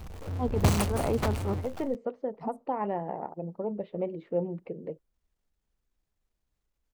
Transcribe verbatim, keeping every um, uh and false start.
كده من غير اي صلصه. بحس ان الصلصه تتحط على على مكرونه بشاميل شويه ممكن ده.